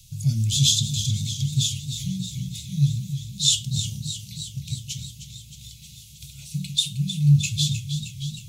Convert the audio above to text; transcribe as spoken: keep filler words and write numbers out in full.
if I'm resistant to doing it, because it can, it can spoil a picture. But I think it's really interesting.